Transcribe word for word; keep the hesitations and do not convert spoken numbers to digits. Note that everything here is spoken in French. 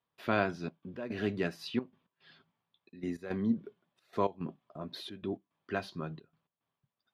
Phase d'agrégation, les amibes forment un pseudoplasmode.